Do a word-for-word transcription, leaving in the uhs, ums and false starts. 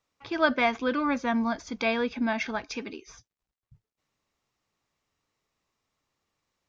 Dracula bears little resemblance to daily commercial activities.